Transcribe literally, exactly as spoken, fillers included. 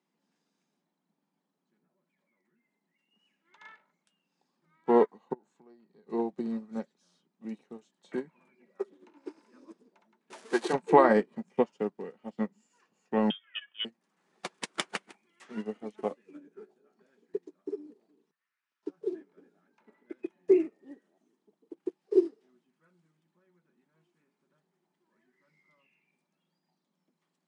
But hopefully it will be in the next week or two. It can fly, it can flutter, but it hasn't flown. Neither has that.